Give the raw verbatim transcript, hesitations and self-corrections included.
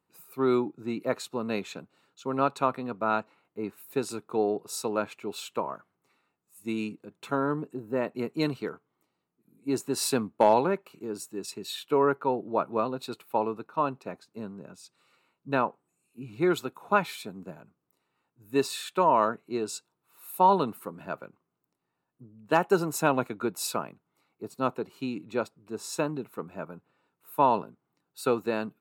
through the explanation. So we're not talking about a physical celestial star. The term that in here, is this symbolic? Is this historical? What? Well, let's just follow the context in this. Now, here's the question then. This star is fallen from heaven. That doesn't sound like a good sign. It's not that he just descended from heaven, fallen. So then,